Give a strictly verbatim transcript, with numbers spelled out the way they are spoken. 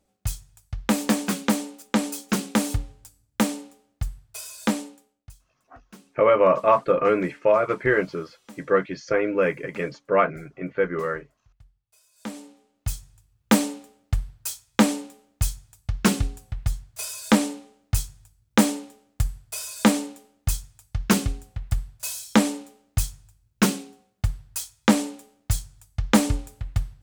However, after only five appearances, he broke his same leg against Brighton in February.